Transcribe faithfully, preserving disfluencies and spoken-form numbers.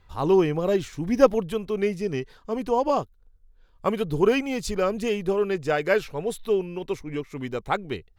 ভালো এমআরআই সুবিধা পর্যন্ত নেই জেনে আমি তো অবাক! আমি তো ধরেই নিয়েছিলাম যে এই ধরনের জায়গায় সমস্ত উন্নত সুযোগ সুবিধা থাকবে।